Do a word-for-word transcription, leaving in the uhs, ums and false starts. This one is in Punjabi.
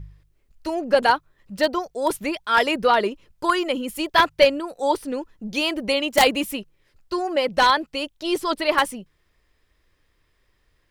ਤੂੰ ਗਧਾ। ਜਦੋਂ ਉਸ ਦੇ ਆਲੇ ਦੁਆਲੇ ਕੋਈ ਨਹੀਂ ਸੀ ਤਾਂ ਤੈਨੂੰ ਉਸ ਨੂੰ ਗੇਂਦ ਦੇਣੀ ਚਾਹੀਦੀ ਸੀ। ਤੂੰ ਮੈਦਾਨ 'ਤੇ ਕੀ ਸੋਚ ਰਿਹਾ ਸੀ?